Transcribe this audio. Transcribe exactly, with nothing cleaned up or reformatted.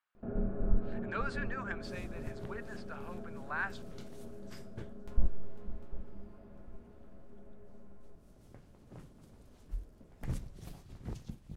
And those who knew him say that his witness to hope in the last